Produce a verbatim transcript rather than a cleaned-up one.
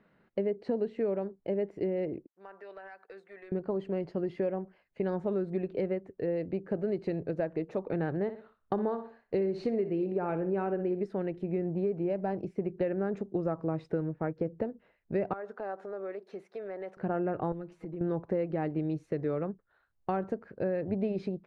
Evet çalışıyorum. Evet e, maddi olarak özgürlüğüme kavuşmaya çalışıyorum. Finansal özgürlük evet e, bir kadın için özellikle çok önemli. Ama e, şimdi değil, yarın, yarın değil bir sonraki gün diye diye ben istediklerimden çok uzaklaştığımı fark ettim. Ve artık hayatımda böyle keskin ve net kararlar almak istediğim noktaya geldiğimi hissediyorum. Artık e, bir değişiklik